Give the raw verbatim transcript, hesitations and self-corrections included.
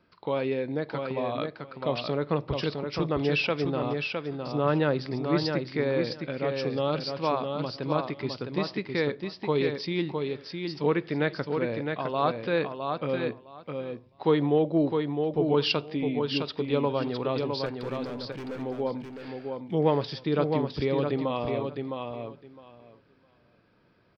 koja je nekakva, koja je nekakva kao što sam rekao na početku, čudna mješavina, mješavina znanja iz lingvistike, računarstva, računarstva matematike i statistike, statistike koji je cilj, koji je cilj stvoriti nekakve, stvoriti nekakve alate, alate uh, koji mogu, koji mogu poboljšati, poboljšati ljudsko djelovanje u raznim sektorima. Mogu vam, mogu vam asistirati u prijevodima, prijevodima